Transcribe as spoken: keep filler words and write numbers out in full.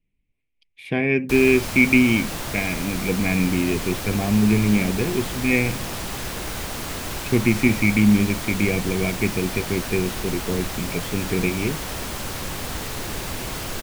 शायद CD fan मतलब man भी, जैसे उसका नाम मुझे नहीं याद है, उसमें छोटी सी सीडी, म्यूजिक सीडी आप लगा के चलते फिरते उसको रिकॉर्ड मतलब सुनते रहिए।